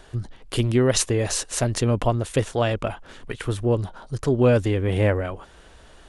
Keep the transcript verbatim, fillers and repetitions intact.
King Eurystheus sent him upon the fifth labour, which was one little worthy of a hero.